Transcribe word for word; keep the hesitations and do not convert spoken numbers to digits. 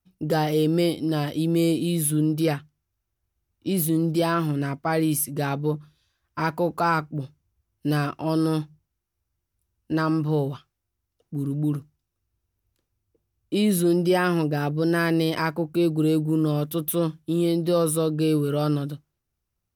ga-eme n'ime izu ndị a. Izu ndị ahụ na Paris ga-abụ akụkọ akpụ na ọnụ na mba ụwa gburugburu. Izu ndị ahụ ga-abụ naanị akụkọ egwuregwu na ọtụtụ ihe ndị ọzọ ga-ewere ọnọdụ.